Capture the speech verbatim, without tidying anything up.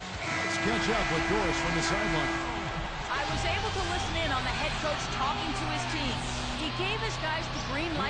Let's catch up with Doris from the sideline. I was able to listen in on the head coach talking to his team. He gave his guys the green light.